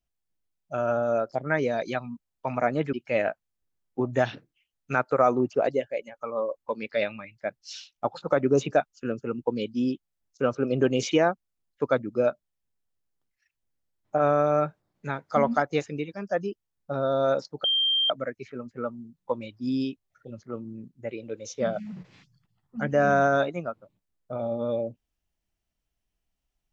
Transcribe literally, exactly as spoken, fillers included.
Uh, karena ya yang pemerannya juga kayak udah natural lucu aja kayaknya kalau komika yang mainkan. Aku suka juga sih Kak film-film komedi, film-film Indonesia suka juga. Uh, nah kalau hmm. Katia sendiri kan tadi uh, suka berarti film-film komedi, film-film dari Indonesia. Hmm. Ada ini nggak Kak? Uh,